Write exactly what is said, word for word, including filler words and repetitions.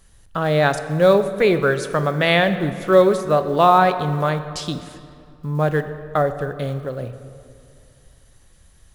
I ask no favors from a man who throws the lie in my teeth, muttered Arthur angrily.